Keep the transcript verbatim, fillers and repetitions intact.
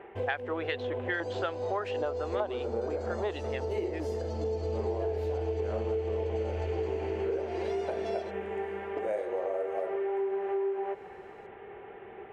After we had secured some portion of the money, we permitted him to do this.